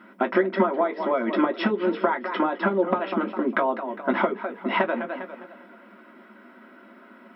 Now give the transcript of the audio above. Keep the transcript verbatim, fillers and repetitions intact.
I drink to my wife's woe, to my children's rags, to my eternal banishment from God, and hope in heaven.